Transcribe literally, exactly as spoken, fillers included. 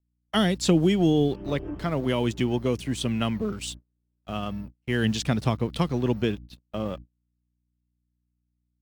All right, so we will, like, kind of we always do, we'll go through some numbers um, here and just kind of talk talk a little bit uh,